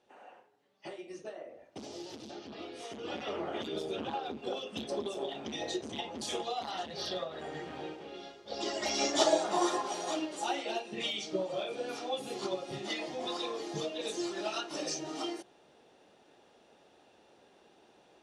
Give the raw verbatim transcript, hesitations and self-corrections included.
Hate is bad. Ai Enrico, vai ver músico, ele começou a respirare.